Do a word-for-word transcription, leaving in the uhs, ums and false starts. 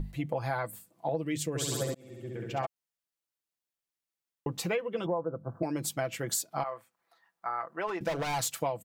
people have all the resources they need to do their job. Today, we're going to go over the performance metrics of uh, really the last twelve